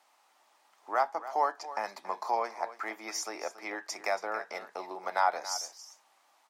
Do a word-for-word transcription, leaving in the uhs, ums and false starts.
Rappaport and McCoy had previously appeared together in Illuminatus!